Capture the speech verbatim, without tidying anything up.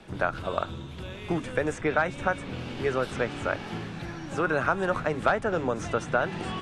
Dach, aber gut, wenn es gereicht hat, mir soll es recht sein. So, dann haben wir noch einen weiteren Monster-Stunt.